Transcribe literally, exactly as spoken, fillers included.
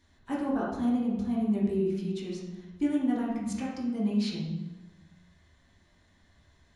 I go about planning and planning their baby futures, feeling that I'm constructing the nation.